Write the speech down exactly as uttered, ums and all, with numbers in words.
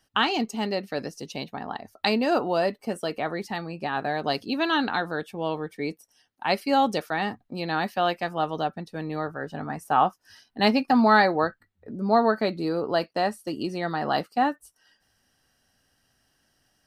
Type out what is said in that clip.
I intended for this to change my life. I knew it would, because like every time we gather, like even on our virtual retreats, I feel different. You know, I feel like I've leveled up into a newer version of myself. And I think the more I work, the more work I do like this, the easier my life gets.